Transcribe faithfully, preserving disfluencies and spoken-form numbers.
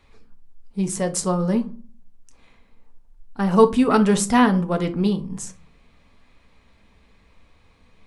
he said slowly. I hope you understand what it means.